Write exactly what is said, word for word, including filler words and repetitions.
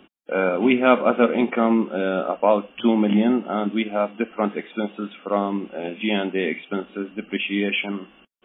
Uh, we have other income uh, about two million, and we have different expenses from uh, G and A expenses, depreciation,